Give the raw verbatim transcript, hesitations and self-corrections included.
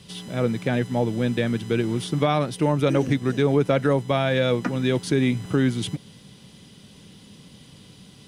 out in the county from all the wind damage, but it was some violent storms I know people are dealing with. I drove by uh, one of the Elk City crews this morning.